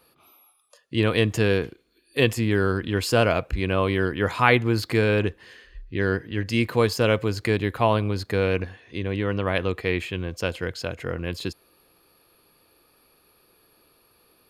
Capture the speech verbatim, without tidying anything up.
you know, into into your your setup. You know, your your hide was good, your your decoy setup was good, your calling was good. You know, you were in the right location, et cetera, et cetera. And it's just